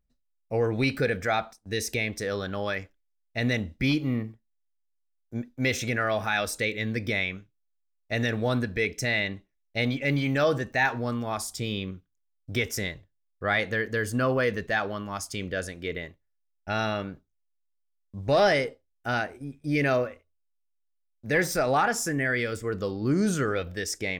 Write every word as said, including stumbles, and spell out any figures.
or we could have dropped this game to Illinois and then beaten Michigan or Ohio State in the game and then won the Big Ten. And, and you know that that one-loss team gets in, right? There, there's no way that that one-loss team doesn't get in. Um, but, uh, you know, there's a lot of scenarios where the loser of this game